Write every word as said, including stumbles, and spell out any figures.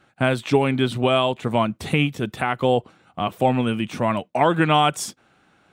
has joined as well. Trevon Tate, a tackle, uh, formerly of the Toronto Argonauts.